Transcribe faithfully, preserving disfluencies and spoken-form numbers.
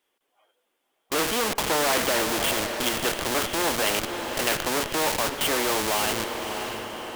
Lithium chloride dilution uses a peripheral vein and a peripheral arterial line.